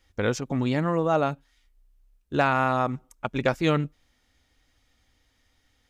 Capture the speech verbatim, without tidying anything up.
Pero eso, como ya no lo da la, la aplicación,